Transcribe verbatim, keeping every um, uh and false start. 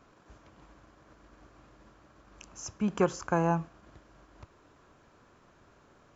спикерская